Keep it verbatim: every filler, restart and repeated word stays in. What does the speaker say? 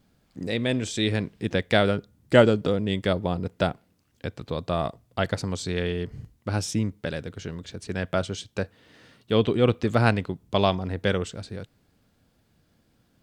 ei mennyt siihen itse käytän, käytäntöön niinkään, vaan että, että tuota, aika semmoisia vähän simppeleitä kysymyksiä, että siinä ei päässyt sitten, joutu, jouduttiin vähän niin kuin palaamaan niihin perusasioihin.